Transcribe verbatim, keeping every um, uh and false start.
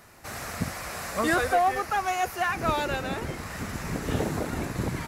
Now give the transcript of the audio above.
Vamos e o tombo também ia ser agora, né?